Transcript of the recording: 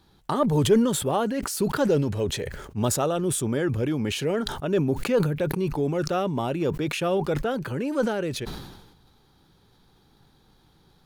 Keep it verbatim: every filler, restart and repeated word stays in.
આ ભોજનનો સ્વાદ એક સુખદ અનુભવ છે. મસાલાનું સુમેળભર્યું મિશ્રણ અને મુખ્ય ઘટકની કોમળતા મારી અપેક્ષાઓ કરતાં ઘણી વધારે છે.